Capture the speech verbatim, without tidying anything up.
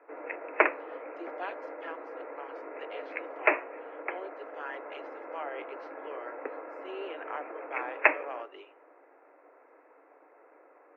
The fox pounced across the edge of the farm, only to find a safari explorer singing an opera by Vivaldi.